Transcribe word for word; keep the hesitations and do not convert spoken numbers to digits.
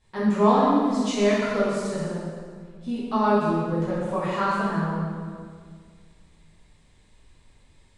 and drawing his chair close to her, he argued with her for half an hour.